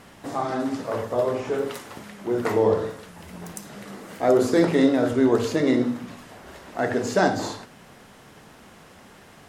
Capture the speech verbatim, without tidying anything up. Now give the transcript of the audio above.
Signs of fellowship with the Lord. I was thinking as we were singing, I could sense